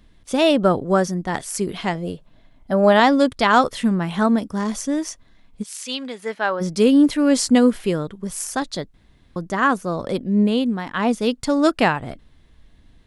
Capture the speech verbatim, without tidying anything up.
Say, but wasn't that suit heavy? And when I looked out through my helmet glasses, it seemed as if I was digging through a snowfield with such a dazzle it made my eyes ache to look at it.